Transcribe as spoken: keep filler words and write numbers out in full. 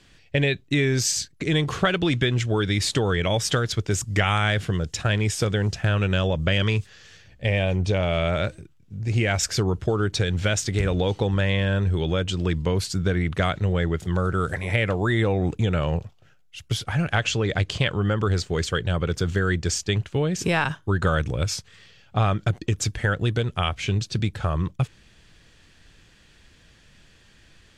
And it is an incredibly binge-worthy story. It all starts with this guy from a tiny southern town in Alabama, and uh, he asks a reporter to investigate a local man who allegedly boasted that he'd gotten away with murder, and he had a real, you know, I don't actually, I can't remember his voice right now, but it's a very distinct voice. Yeah. Regardless, um, it's apparently been optioned to become a